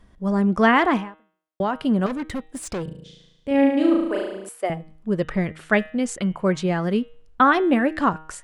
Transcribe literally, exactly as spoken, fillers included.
Well, I'm glad I happened walking and overtook the stage. Their new acquaintance said, with apparent frankness and cordiality, I'm Mary Cox.